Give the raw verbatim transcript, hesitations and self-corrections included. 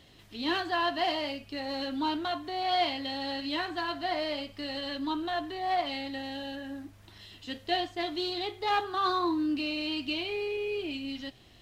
Viens avec moi ma belle, viens avec moi ma belle. Je te servirai d'amande,